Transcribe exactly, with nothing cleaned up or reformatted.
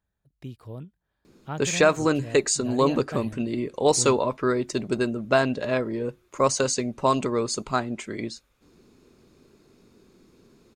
The Shevlin-Hixon Lumber Company also operated within the Bend area, processing ponderosa pine trees.